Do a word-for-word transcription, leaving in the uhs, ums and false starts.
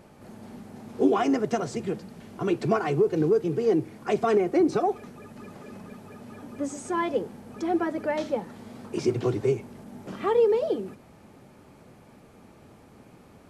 Oh, I never tell a secret. I mean, tomorrow I work in the working bee and I find out then, so? There's a sighting down by the graveyard. Is anybody there? How do you mean?